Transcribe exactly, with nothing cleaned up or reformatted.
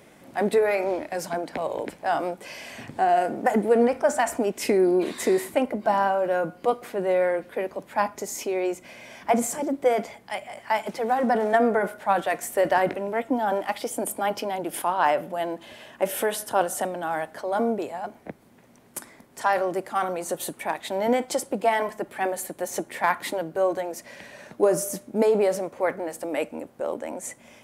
I'm doing as I'm told. Um, uh, but when Nicholas asked me to, to think about a book for their critical practice series, I decided that I, I, to write about a number of projects that I'd been working on actually since nineteen ninety-five, when I first taught a seminar at Columbia titled Economies of Subtraction. And it just began with the premise that the subtraction of buildings was maybe as important as the making of buildings.